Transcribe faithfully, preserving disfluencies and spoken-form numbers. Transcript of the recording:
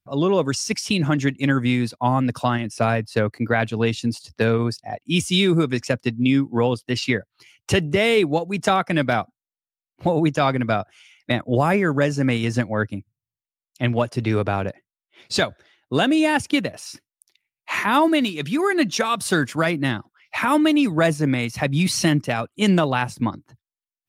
a little over sixteen hundred interviews on the client side. So congratulations to those at E C U who have accepted new roles this year. Today, what we talking about? What are we talking about? Man, why your resume isn't working and what to do about it. So let me ask you this. How many, if you were in a job search right now, how many resumes have you sent out in the last month?